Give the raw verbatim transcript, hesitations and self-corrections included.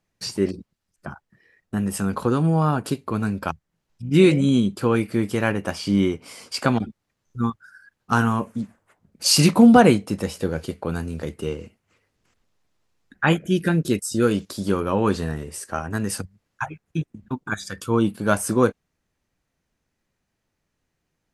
してるか。なんでその子供は結構なんか、自由に教育受けられたし、しかも、そのあの、いシリコンバレー行ってた人が結構何人かいて、アイティー 関係強い企業が多いじゃないですか。なんでその アイティー に特化した教育がすごい